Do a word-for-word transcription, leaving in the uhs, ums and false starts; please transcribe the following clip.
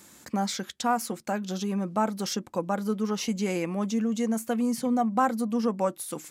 naszych czasów, tak, że żyjemy bardzo szybko, bardzo dużo się dzieje, młodzi ludzie nastawieni są na bardzo dużo bodźców.